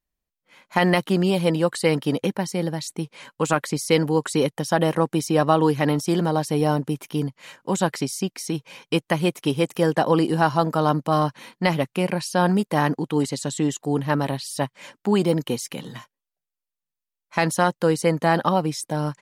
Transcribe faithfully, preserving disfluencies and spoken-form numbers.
Hän näki miehen jokseenkin epäselvästi, osaksi sen vuoksi, että sade ropisi ja valui hänen silmälasejaan pitkin, osaksi siksi, että hetki hetkeltä oli yhä hankalampaa nähdä kerrassaan mitään utuisessa syyskuun hämärässä puiden keskellä. Hän saattoi sentään aavistaa,